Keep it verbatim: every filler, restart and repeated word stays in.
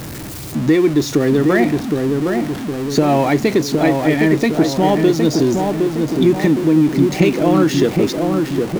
they would destroy their brand. Destroy their brand. So I think it's, so I, I and I think for small businesses, small businesses, you can when you can take ownership of ownership